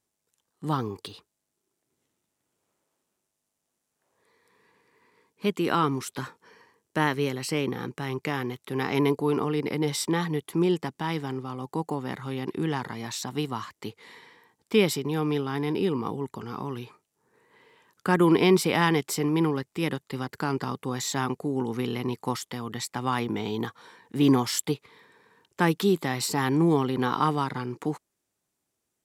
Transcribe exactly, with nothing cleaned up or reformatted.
Vanki. Heti aamusta, pää vielä seinään päin käännettynä, ennen kuin olin edes nähnyt, miltä päivänvalo kokoverhojen ylärajassa vivahti, tiesin jo millainen ilma ulkona oli. Kadun ensi äänet sen minulle tiedottivat kantautuessaan kuuluvilleni kosteudesta vaimeina, vinosti, tai kiitäessään nuolina avaran puh...